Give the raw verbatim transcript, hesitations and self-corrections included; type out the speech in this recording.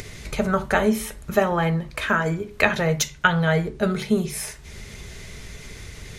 Cefnogaeth, felen, cau, garej, angau, ymhlith.